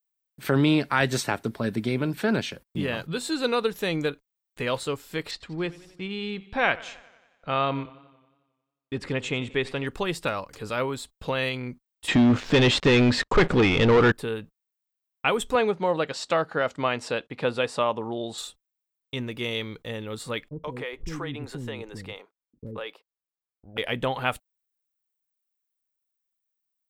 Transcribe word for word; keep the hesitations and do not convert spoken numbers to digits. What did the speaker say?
for me, I just have to play the game and finish it. Yeah, know? This is another thing that they also fixed with the patch. Um, it's going to change based on your playstyle, because I was playing to finish things quickly in order to... I was playing with more of like a StarCraft mindset because I saw the rules in the game, and it was like, okay, trading's a thing in this game. Like, I don't have